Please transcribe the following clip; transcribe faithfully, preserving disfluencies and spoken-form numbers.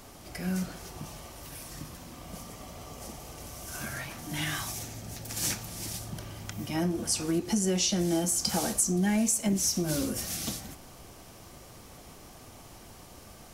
Go. All right, now, again, let's reposition this till it's nice and smooth.